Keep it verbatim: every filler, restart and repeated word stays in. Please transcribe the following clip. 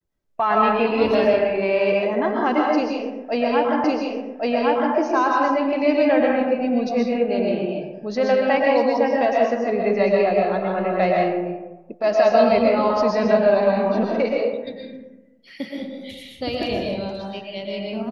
पानी के लिए लड़ेंगे, है ना, हर एक चीज। और यहाँ तक कि और यहाँ तक कि सांस लेने के लिए भी लड़ेंगे कि नहीं मुझे दे लेनी है। मुझे लगता है कि वो भी शायद पैसे से खरीदी जाएगी आगे आने वाले टाइम में, कि पैसा दो मेरे यहाँ ऑक्सीजन रख रहे हैं ऊपर पे। सही कह रहे हो आप, सही कह रहे हो।